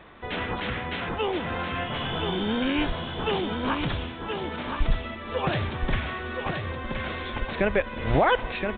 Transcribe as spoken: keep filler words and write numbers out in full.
It's gonna be what? It's gonna